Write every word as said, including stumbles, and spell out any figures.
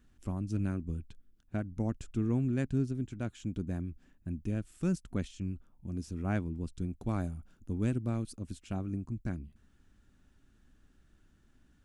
Franz and Albert had brought to Rome letters of introduction to them, and their first question on his arrival was to inquire the whereabouts of his travelling companion.